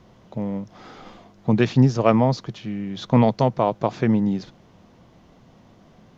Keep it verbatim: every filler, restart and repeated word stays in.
qu'on qu'on définisse vraiment ce que tu, ce qu'on entend par, par féminisme.